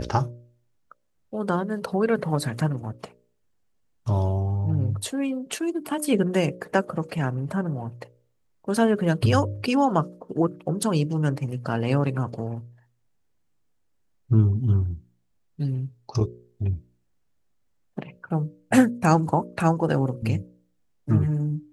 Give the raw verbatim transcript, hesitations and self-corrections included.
타? 어, 나는 더위를 더 잘 타는 것 같아. 어, 음, 추위, 추위도 타지. 근데 그닥 그렇게 안 타는 것 같아. 그 사실 그냥 끼워, 음, 끼워 막 옷 엄청 입으면 되니까, 레이어링하고. 음, 음, 음, 그렇, 음, 그래. 그럼, 다음 거, 다음 거 내가 물어볼게. 음, 음. 음.